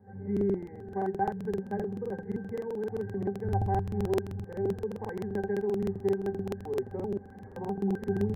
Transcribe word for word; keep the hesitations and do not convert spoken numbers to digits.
e qualidade sanitária do Brasil, que é o reconhecimento pela parte hoje é, em todo o país, até pelo Ministério da Agricultura. Então, é um nosso motivo muito